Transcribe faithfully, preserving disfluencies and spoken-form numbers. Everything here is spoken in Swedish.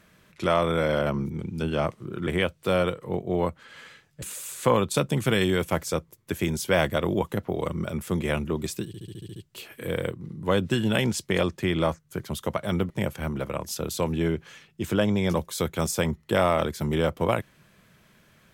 eh, nya möjligheter och, och förutsättning för det är ju faktiskt att det finns vägar att åka på, en, en fungerande logistik. Eh, vad är dina inspel till att liksom, skapa ännu mer för hemleveranser som ju i förlängningen också kan sänka liksom, miljöpåverkan?